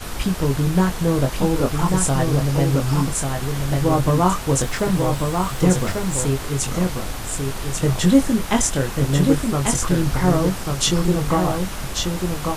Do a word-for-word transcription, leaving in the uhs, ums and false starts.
People do not know that Olga prophesied when the men were prophesied that while Barak was a trembler, Deborah saved Israel. The Judith and Esther delivered from supreme peril, children of God, children of God.